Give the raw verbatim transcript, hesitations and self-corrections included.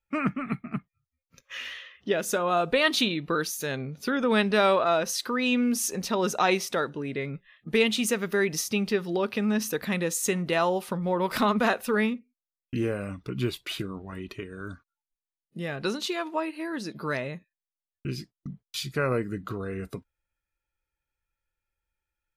Yeah, so uh, Banshee bursts in through the window, uh, screams until his eyes start bleeding. Banshees have a very distinctive look in this. They're kind of Sindel from Mortal Kombat three. Yeah, but just pure white hair. Yeah, doesn't she have white hair, or is it gray? She's, she's got, like, the gray at the...